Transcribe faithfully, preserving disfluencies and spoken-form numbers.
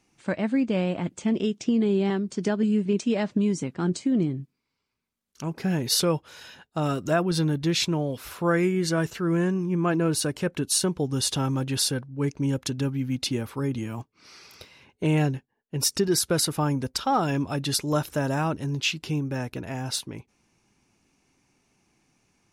For every day at ten eighteen a m to W V T F Music on TuneIn. Okay, so uh, that was an additional phrase I threw in. You might notice I kept it simple this time. I just said, wake me up to W V T F radio. And instead of specifying the time, I just left that out, and then she came back and asked me.